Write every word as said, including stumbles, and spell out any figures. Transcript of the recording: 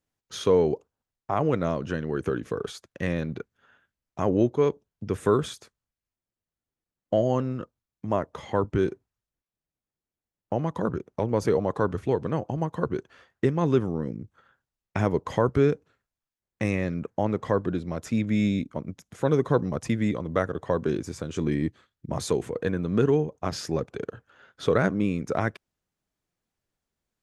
So I went out January thirty-first, and I woke up the first on my carpet on my carpet. I was about to say on my carpet floor, but no, on my carpet. In my living room, I have a carpet, and on the carpet is my T V. On the front of the carpet, my T V. On the back of the carpet is essentially my sofa. And in the middle, I slept there. So that means I